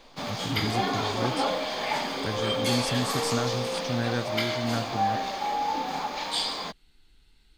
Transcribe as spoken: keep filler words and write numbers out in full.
riziková vec. Takže budeme sa musieť snažiť čo najviac využiť náš gumak.